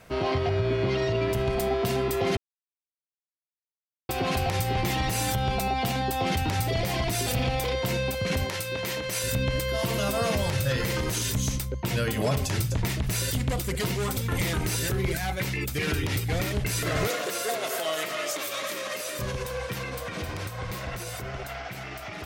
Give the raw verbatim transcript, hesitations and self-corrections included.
No, you want to. Keep up the good work, and there you have it. There you go. With the qualifying.